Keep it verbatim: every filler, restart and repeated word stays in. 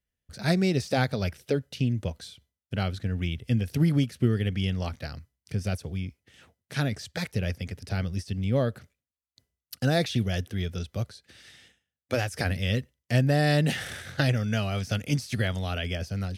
I made a stack of like thirteen books that I was going to read in the three weeks we were going to be in lockdown, because that's what we kind of expected, I think, at the time, at least in New York. And I actually read three of those books, but that's kind of it. And then, I don't know, I was on Instagram a lot, I guess. I'm not